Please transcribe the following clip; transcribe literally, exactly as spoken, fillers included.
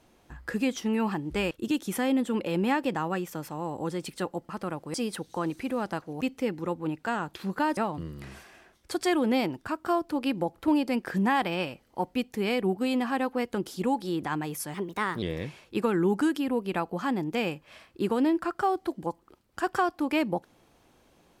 그게 중요한데 이게 기사에는 좀 애매하게 나와 있어서 어제 직접 업하더라고요. 조건이 필요하다고 비트에 물어보니까 두 가지요. 음. 첫째로는 카카오톡이 먹통이 된 그날에 업비트에 로그인을 하려고 했던 기록이 남아있어야 합니다. 예. 이걸 로그 기록이라고 하는데 이거는 카카오톡 먹, 카카오톡의 먹